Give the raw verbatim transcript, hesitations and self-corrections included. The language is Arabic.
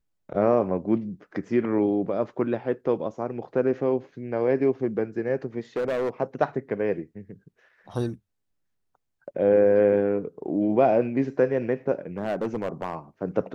اه موجود كتير، وبقى في كل حتة وبأسعار مختلفة، وفي النوادي وفي البنزينات وفي الشارع وحتى تحت الكباري. حلو. آه وبقى الميزة التانية ان انت انها لازم اربعة، فانت